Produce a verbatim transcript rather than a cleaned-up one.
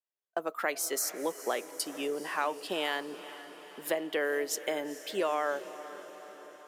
of a crisis look like to you, and how can vendors and P R